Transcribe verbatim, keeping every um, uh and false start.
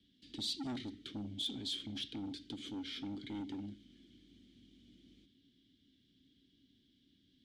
des Irrtums als vom Stand der Forschung reden.